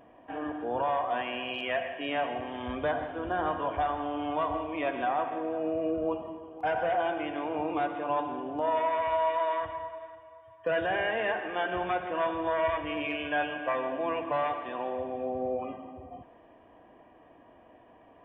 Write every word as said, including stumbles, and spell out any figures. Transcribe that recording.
القرى أن يأتيهم بأسنا ضحى وهم يلعبون أفأمنوا مكر الله فلا يأمن مكر الله إلا القوم الخاسرون